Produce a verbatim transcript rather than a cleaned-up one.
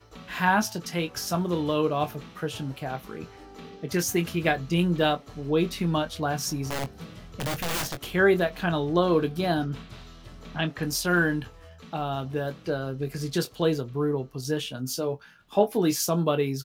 has to take some of the load off of Christian McCaffrey. I just think he got dinged up way too much last season. And if he has to carry that kind of load again, I'm concerned uh, that uh, because he just plays a brutal position. So hopefully somebody's